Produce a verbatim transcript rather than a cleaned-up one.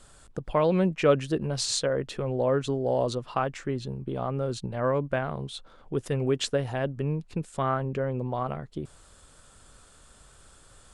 The Parliament judged it necessary to enlarge the laws of high treason beyond those narrow bounds within which they had been confined during the monarchy.